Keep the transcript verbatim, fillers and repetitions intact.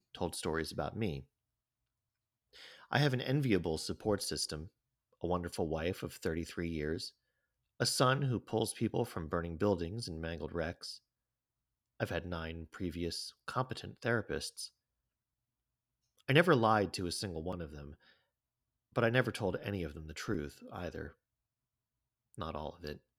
told stories about me. I have an enviable support system, a wonderful wife of thirty-three years, a son who pulls people from burning buildings and mangled wrecks. I've had nine previous competent therapists. I never lied to a single one of them, but I never told any of them the truth either. Not all of it.